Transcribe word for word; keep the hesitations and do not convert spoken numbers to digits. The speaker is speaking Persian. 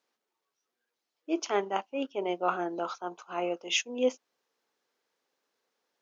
یه چند دفعه‌ای که نگاه انداختم تو حیاطشون یه